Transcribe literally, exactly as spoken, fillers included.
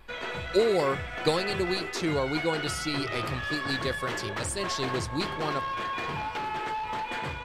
Or, going into week two, are we going to see a completely different team? Essentially, was week one of...